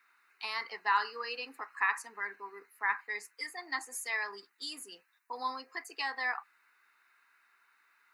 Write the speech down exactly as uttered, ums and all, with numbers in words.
And evaluating for cracks and vertical root fractures isn't necessarily easy, but when we put together